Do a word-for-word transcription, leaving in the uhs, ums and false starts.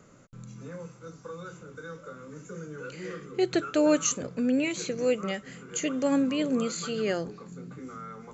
это точно у меня сегодня чуть бомбил не съел